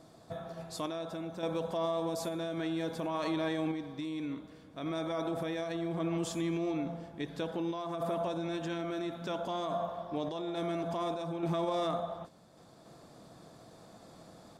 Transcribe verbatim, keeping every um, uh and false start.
صلاة تبقى وسلاما يترى إلى يوم الدين. أما بعد، فيا أيها المسلمون، اتقوا الله فقد نجا من اتقى وضل من قاده الهوى.